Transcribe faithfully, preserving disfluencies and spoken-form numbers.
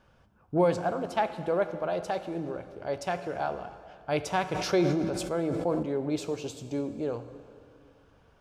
Whereas I don't attack you directly, but I attack you indirectly. I attack your ally. I attack a trade route that's very important to your resources to do, you know,